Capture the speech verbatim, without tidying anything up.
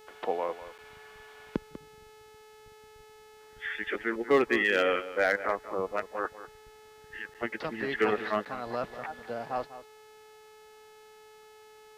pull up. Because we will go to the uh, back house, so that works. Lincoln, you go to the front. Kind of left from the house.